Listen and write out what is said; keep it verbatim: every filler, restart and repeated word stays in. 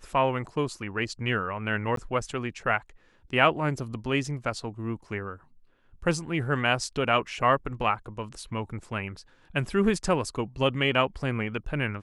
following closely, raced nearer on their northwesterly track. The outlines of the blazing vessel grew clearer. Presently her mast stood out sharp and black above the smoke and flames, and through his telescope Blood made out plainly the pennon of